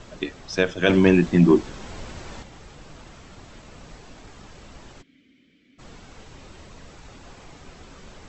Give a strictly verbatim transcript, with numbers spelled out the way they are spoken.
بس هي في الغالب من الاثنين دول.